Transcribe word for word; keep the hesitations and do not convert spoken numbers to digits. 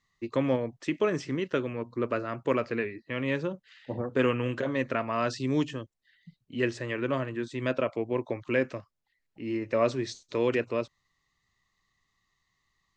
Y como, sí por encimita, como lo pasaban por la televisión y eso, Ajá. pero nunca me tramaba así mucho. Y El Señor de los Anillos sí me atrapó por completo. Y toda su historia, toda